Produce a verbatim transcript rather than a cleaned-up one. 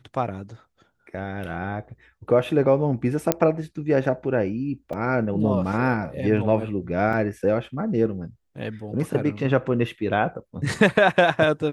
Tô parado. Caraca. O que eu acho legal no One Piece é essa parada de tu viajar por aí, pá, no, no Nossa, mar, é, é ver os bom, é novos bom. lugares. Isso aí eu acho maneiro, mano. É bom Eu nem pra sabia que tinha caramba. japonês pirata, pô.